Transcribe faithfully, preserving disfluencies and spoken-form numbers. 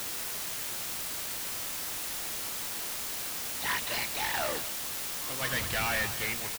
Sounds like a guy at Game with